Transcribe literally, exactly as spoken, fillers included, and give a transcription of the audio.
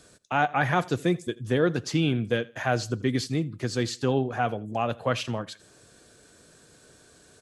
I, I have to think that they're the team that has the biggest need because they still have a lot of question marks